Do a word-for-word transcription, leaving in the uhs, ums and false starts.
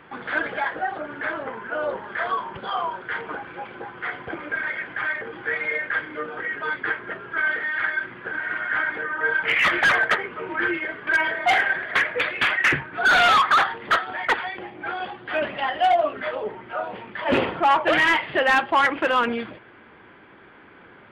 Cropping that to that part and put it on you.